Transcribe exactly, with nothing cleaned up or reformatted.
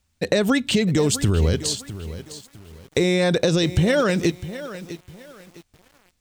Every kid goes through it. And as a parent, it